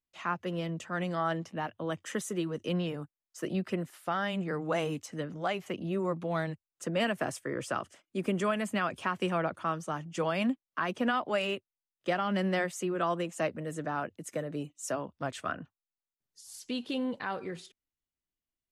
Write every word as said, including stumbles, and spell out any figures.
tapping in, turning on to that electricity within you so that you can find your way to the life that you were born to manifest for yourself. You can join us now at kathyheller.com slash join. I cannot wait. Get on in there, see what all the excitement is about. It's going to be so much fun. Speaking out your story.